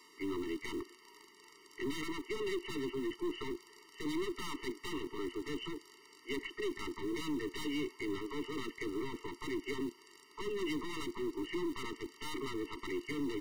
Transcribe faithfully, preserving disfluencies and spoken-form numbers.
latinoamericana. En observaciones hechas de su discurso, se nota afectado por el suceso y explica con gran detalle en las dos horas que duró su aparición cómo llegó a la conclusión para aceptar la desaparición del